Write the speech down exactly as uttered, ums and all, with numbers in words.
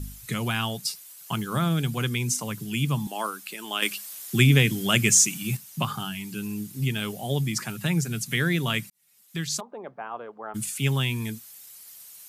go out on your own and what it means to like leave a mark and like leave a legacy behind and, you know, all of these kind of things. And it's very like, there's something about it where I'm feeling